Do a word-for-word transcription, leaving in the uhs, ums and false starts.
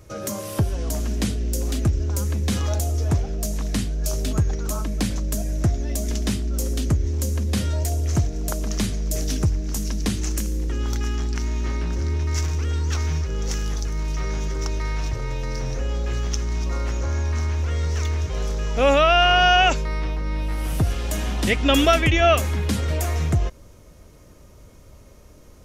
एक number video.